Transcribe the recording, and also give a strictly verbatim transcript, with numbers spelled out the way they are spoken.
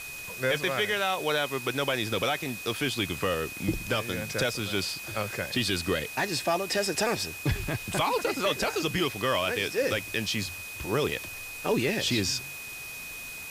That's if they right. figure it out, whatever, but nobody needs to know. But I can officially confirm nothing. Yeah, Tessa's just, okay. she's just great. I just followed Tessa Thompson. Follow Tessa? Oh, Tessa's a beautiful girl. I think. Like, and she's brilliant. Oh, yeah. She is